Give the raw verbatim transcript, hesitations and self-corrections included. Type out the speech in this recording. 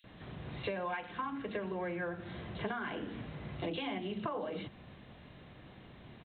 So I talked with their lawyer tonight, and again, he's Polish.